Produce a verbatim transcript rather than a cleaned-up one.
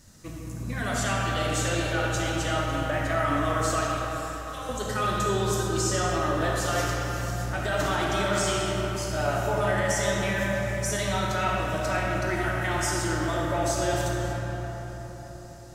Here in our shop today to show you how to change out the back tire on a motorcycle. All of the common tools that we sell on our website. I've got my D R C uh, four hundred S M here sitting on top of a Titan three hundred pound scissor motocross lift.